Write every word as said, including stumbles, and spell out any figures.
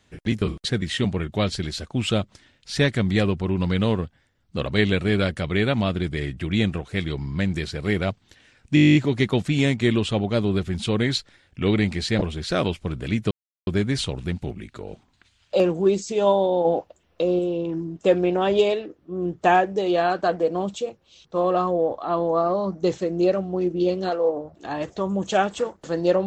El delito de sedición por el cual se les acusa se ha cambiado por uno menor. Dorabel Herrera Cabrera, madre de Yurien Rogelio Méndez Herrera, dijo que confía en que los abogados defensores logren que sean procesados por el delito de desorden público. El juicio eh, terminó ayer tarde, ya tarde-noche. Todos los abogados defendieron muy bien a, los, a estos muchachos, defendieron